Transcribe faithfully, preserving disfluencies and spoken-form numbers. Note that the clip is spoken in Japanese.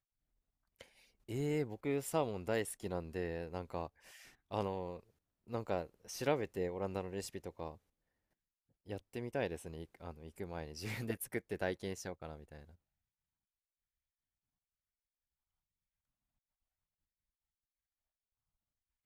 ええー、僕サーモン大好きなんで、なんか、あの、なんか調べてオランダのレシピとかやってみたいですね。いあの、行く前に自分で作って体験しようかなみたいな。